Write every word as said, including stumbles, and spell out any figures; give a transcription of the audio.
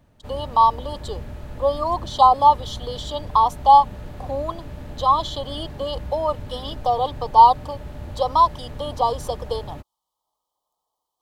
दे मामले च प्रयोगशाला विश्लेषण आस्तै खून जां शरीर दे होर केईं तरल पदार्थ जमा कीते जाई सकदे न।